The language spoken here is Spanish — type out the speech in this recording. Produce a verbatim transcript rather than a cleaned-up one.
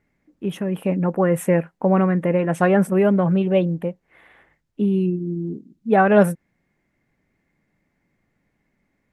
Y yo dije, no puede ser, ¿cómo no me enteré? Las habían subido en dos mil veinte y, y ahora las...